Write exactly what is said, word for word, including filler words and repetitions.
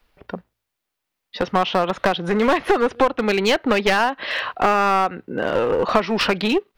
Сейчас Маша расскажет, занимается она спортом или нет, но я э, хожу шаги